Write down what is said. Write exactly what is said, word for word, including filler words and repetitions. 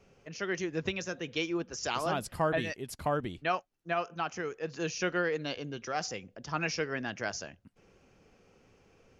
and sugar too. The thing is that they get you with the salad. It's not. It's carby. It, it's carby. No, no, not true. It's the sugar in the in the dressing. A ton of sugar in that dressing.